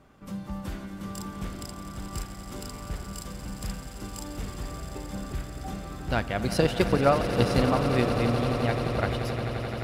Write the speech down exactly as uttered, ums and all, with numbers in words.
Tak, já bych se ještě podíval, jestli nemám vyměnit nějaký pračky.